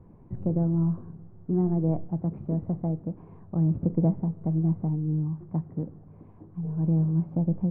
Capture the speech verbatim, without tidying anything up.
けども、今まで私を支えて応援してくださった皆さんにも深くあのお礼を申し上げたい